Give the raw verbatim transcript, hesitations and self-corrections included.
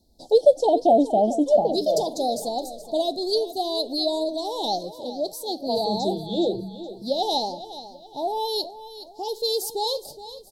We can talk to ourselves, it's fine. We can talk to ourselves, but I believe that we are live. It looks like we are. To you. Yeah. All right. Hi, Facebook.